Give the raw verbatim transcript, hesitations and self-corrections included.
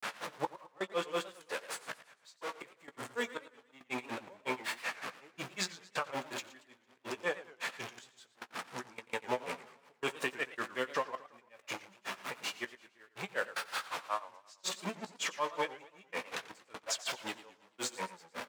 where goes most of the depth. So if you're frequently reading in the morning, maybe these are the times that you really live in to do some reading in the morning. If you're very strong in the afternoon, maybe here, here, here. Um, students struggle with reading, so that's when you lose things.